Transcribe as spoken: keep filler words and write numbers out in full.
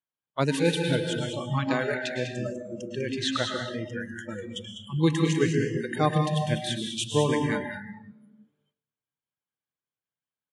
By the first post I got my directing envelope with a dirty scrap of paper enclosed, on which was written with a carpenter's pencil in a sprawling hand,